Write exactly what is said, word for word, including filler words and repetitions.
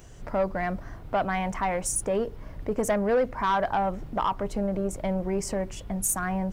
program, but my entire state, because I'm really proud of the opportunities in research and science